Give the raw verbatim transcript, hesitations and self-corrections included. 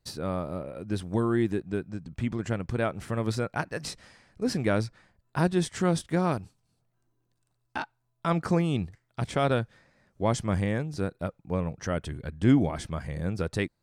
uh, this worry that the, that the people are trying to put out in front of us. I, I just, listen, guys, I just trust God. I, I'm clean. I try to wash my hands. I, I, well, I don't try to. I do wash my hands. I take